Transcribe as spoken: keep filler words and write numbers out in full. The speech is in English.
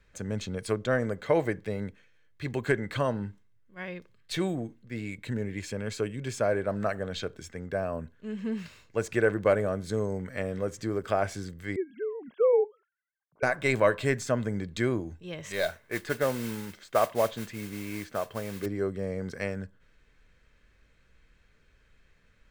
to mention it. So during the COVID thing, people couldn't come right to the community center. So you decided, I'm not going to shut this thing down. Mm-hmm. Let's get everybody on Zoom and let's do the classes via Zoom. So that gave our kids something to do. Yes. Yeah. It took them, stopped watching T V, stopped playing video games, and